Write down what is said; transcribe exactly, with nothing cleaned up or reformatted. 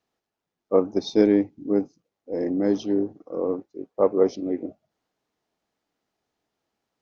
of the city, with a measure of the population leaving.